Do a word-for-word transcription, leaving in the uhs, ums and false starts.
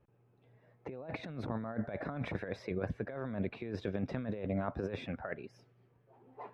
The elections were marred by controversy, with the government accused of intimidating opposition parties.